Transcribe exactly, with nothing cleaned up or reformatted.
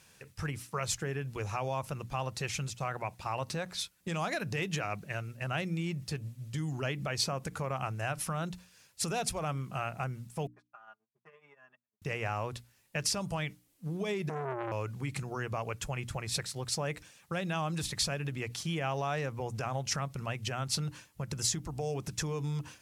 pretty frustrated with how often the politicians talk about politics. You know, I got a day job, and, and I need to do right by South Dakota on that front. So that's what I'm uh, I'm focused on day in, day out. At some point, way down the road, we can worry about what twenty twenty-six looks like. Right now, I'm just excited to be a key ally of both Donald Trump and Mike Johnson. Went to the Super Bowl with the two of them.